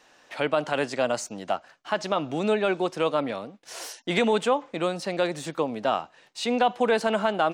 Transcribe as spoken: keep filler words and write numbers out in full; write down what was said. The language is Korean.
별반 다르지가 않았습니다. 하지만 문을 열고 들어가면 이게 뭐죠? 이런 생각이 드실 겁니다. 싱가포르에 사는 한 남